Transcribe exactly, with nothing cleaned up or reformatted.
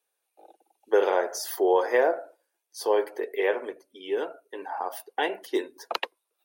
Bereits vorher zeugte er mit ihr in Haft ein Kind.